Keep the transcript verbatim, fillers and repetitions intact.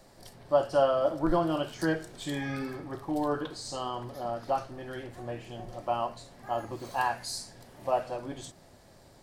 But uh, we're going on a trip to record some uh, documentary information about uh, the book of Acts. But uh, we just